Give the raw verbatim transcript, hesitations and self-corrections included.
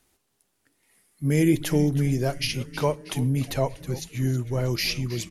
Mary told me that she'd got to meet up with you while she was back.